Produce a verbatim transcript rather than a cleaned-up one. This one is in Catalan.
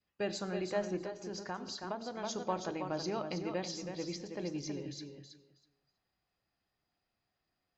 Personalitats de tots els camps van donar suport a la invasió en diverses entrevistes televisives.